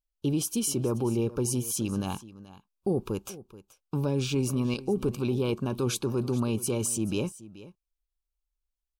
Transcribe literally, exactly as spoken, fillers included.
и вести себя более позитивно. Опыт. Ваш жизненный опыт влияет на то, что вы думаете о себе?